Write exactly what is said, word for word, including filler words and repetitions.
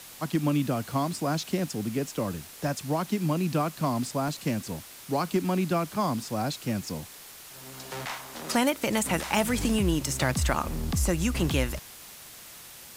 rocketmoney.com slash cancel to get started. That's rocketmoney.com slash cancel. rocketmoney.com slash cancel. Planet Fitness has everything you need to start strong, so you can give